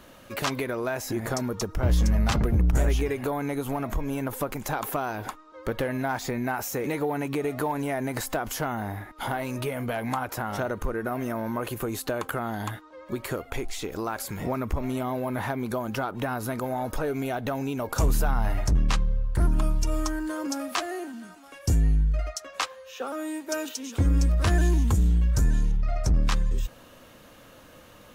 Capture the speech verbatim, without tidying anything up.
You come get a lesson, you come with depression, and I bring depression. Gotta get it going, niggas wanna put me in the fucking top five, but they're not shit, not sick. Nigga wanna get it going, yeah, nigga stop trying. I ain't getting back my time. Try to put it on me, I'm a murky before you start crying. We could pick shit, locksmith. Wanna put me on, wanna have me go and drop downs. Ain't gon' play with me, I don't need no cosign. Shawty bad, she give me pain.